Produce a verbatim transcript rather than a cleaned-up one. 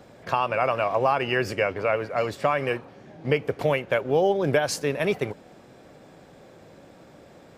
comment, I don't know, a lot of years ago, because I was, I was trying to make the point that we'll invest in anything.